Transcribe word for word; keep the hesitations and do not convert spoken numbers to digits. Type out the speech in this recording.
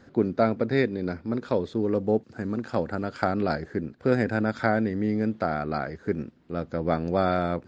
กุนต่างประเทศนี่นะมันเข้าสู่ระบบให้มันเข้าธนาคารหลายขึ้นเพื่อให้ธนาคารนี่มีเงินตราหลายขึ้นแล้วก็หวังว่า